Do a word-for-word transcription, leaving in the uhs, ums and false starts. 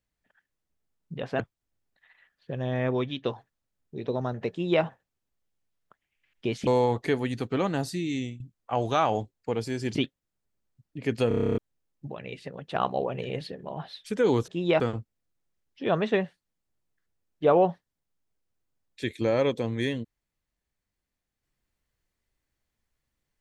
Ya sea, tiene bollito, bollito con mantequilla, que sí, O qué bollito pelón, así ahogado, por así decir. sí, ¿Y qué tal? buenísimo, chamo, buenísimo. ¿Sí te gusta? Mantequilla, sí, a mí sí, ya vos, Sí, claro, también.